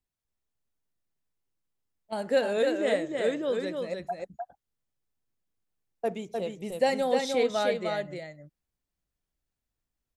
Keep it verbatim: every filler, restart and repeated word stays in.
Kanka Kanka öyle, öyle, öyle öyle olacaksın. olacaksın. E, tabii ki. Tabii ki. Bizde hani o Bizde hani şey o vardı şey vardı yani. yani.